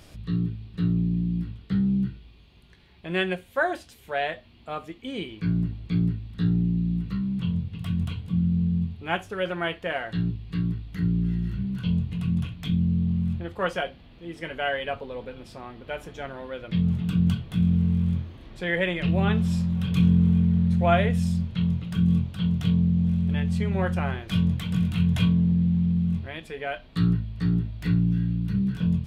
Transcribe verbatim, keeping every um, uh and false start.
And then the first fret of the E. And that's the rhythm right there. And of course that he's going to vary it up a little bit in the song, but that's the general rhythm. So you're hitting it once, twice, and then two more times. Right? So you got